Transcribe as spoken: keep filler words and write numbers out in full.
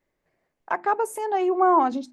Acaba sendo aí uma, a gente